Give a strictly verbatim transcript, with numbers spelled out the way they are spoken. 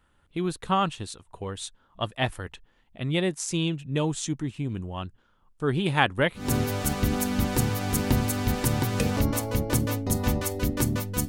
He was conscious, of course, of effort, and yet it seemed no superhuman one, for he had recognized